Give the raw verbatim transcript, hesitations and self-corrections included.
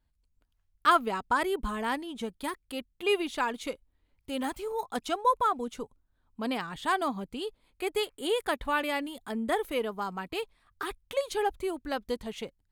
આ વ્યાપારી ભાડાની જગ્યા કેટલી વિશાળ છે તેનાથી હું અચંબો પામું છું! મને આશા નહોતી કે તે એક અઠવાડિયાની અંદર ફેરવવા માટે આટલી ઝડપથી ઉપલબ્ધ થશે.